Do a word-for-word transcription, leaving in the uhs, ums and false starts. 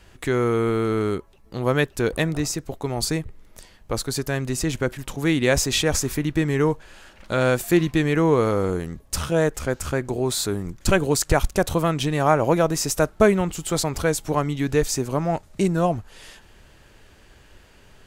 Donc, euh, on va mettre M D C pour commencer. Parce que c'est un M D C, j'ai pas pu le trouver, il est assez cher, c'est Felipe Melo. Euh, Felipe Melo, euh, une très très très grosse une très grosse carte, quatre-vingts de général. Regardez ses stats, pas une en dessous de soixante-treize pour un milieu def, c'est vraiment énorme.